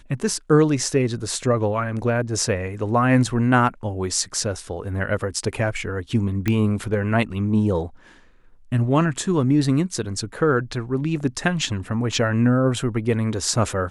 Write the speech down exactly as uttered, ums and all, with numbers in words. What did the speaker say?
At this early stage of the struggle, I am glad to say, the Lions were not always successful in their efforts to capture a human being for their nightly meal, and one or two amusing incidents occurred to relieve the tension from which our nerves were beginning to suffer.